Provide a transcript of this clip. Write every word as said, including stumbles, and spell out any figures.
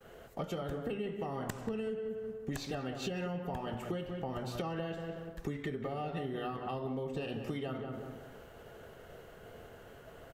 Also, as a video, follow on Twitter, please subscribe my channel, follow on Twitch, follow on Stardust, please click the bell icon, I'll post it and tweet them.